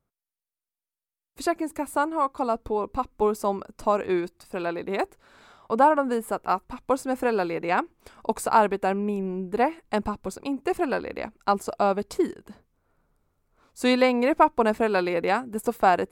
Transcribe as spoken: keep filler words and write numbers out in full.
Försäkringskassan har kollat på pappor som tar ut föräldraledighet. Och där har de visat att pappor som är föräldralediga också arbetar mindre än pappor som inte är föräldralediga. Alltså över tid. Så ju längre papporna är föräldralediga, desto färre